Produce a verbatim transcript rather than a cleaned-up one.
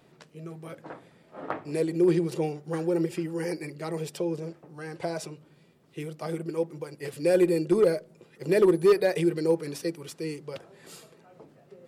you know, but Nelly knew he was going to run with him. If he ran and got on his toes and ran past him, he would have thought he would have been open. But if Nelly didn't do that, if Nelly would have did that, he would have been open and the safety would have stayed. But